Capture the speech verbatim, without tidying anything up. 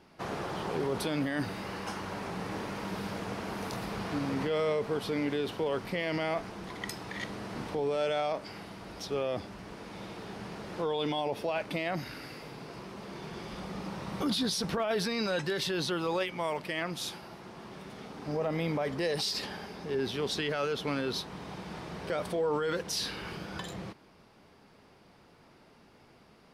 Show you what's in here. There we go. First thing we do is pull our cam out. Pull that out. It's a early model flat cam, which is surprising. The dishes are the late model cams. And what I mean by dished is you'll see how this one is got four rivets.